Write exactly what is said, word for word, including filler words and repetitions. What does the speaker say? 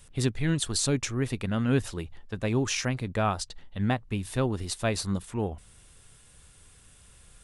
His appearance was so terrific and unearthly that they all shrank aghast, and Matt B fell with his face on the floor.